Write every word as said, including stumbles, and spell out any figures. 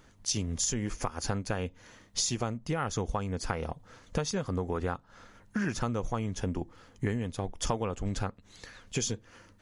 仅次于法餐在西方第二受欢迎的菜肴。但现在很多国家日餐的欢迎程度远远超超过了中餐，就是